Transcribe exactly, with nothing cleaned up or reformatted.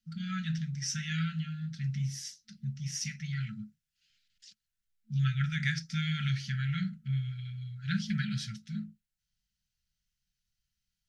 años, treinta y seis años, treinta y siete y algo. Y me acuerdo que esto, los gemelos, uh, eran gemelos, ¿cierto?